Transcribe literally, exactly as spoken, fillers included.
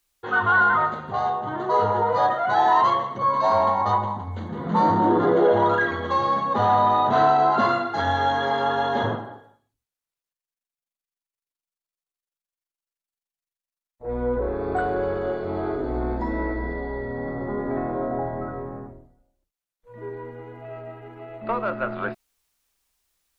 Todas las